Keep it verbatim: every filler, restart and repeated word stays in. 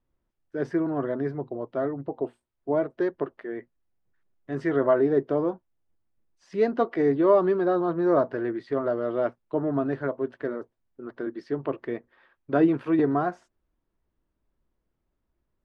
es decir, un organismo como tal, un poco fuerte, porque en sí revalida y todo. Siento que yo, a mí me da más miedo la televisión, la verdad, cómo maneja la política de la, de la televisión, porque de ahí influye más